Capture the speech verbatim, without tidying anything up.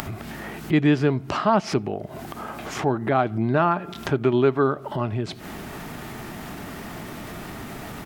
It is impossible for God not to deliver on his